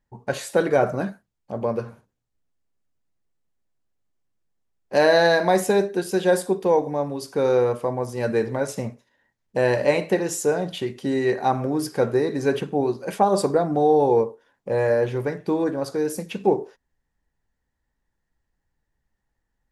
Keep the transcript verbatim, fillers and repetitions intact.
Acho que você tá ligado, né? A banda. É, mas você, você já escutou alguma música famosinha deles, mas assim, é, é interessante que a música deles é tipo, é, fala sobre amor, é, juventude, umas coisas assim, tipo,